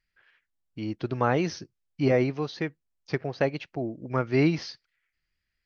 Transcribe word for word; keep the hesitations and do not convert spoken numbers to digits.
e tudo mais. E aí você, você consegue, tipo, uma vez.